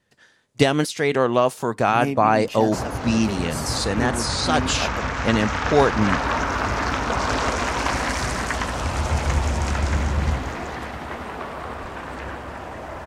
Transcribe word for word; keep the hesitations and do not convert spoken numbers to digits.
demonstrate our love for God Maybe by obedience. And that's such an important